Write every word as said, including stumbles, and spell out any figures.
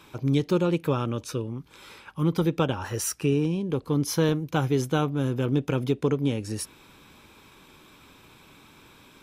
A mě to dali k Vánocům. Ono to vypadá hezky, dokonce ta hvězda velmi pravděpodobně existuje.